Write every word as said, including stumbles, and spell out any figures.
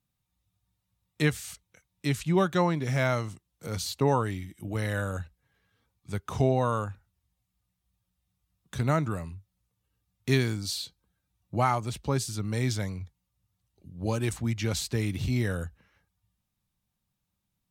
if if you are going to have a story where the core conundrum is, wow, this place is amazing. What if we just stayed here?